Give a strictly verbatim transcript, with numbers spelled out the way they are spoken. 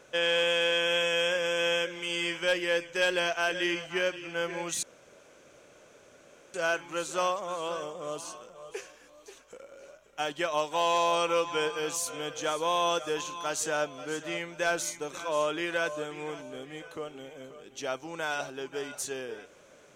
میوه دل علی ابن موسی رضاست. اگه آقا رو به اسم جوادش قسم بدیم دست خالی ردمون نمیکنه. جوون اهل بیته.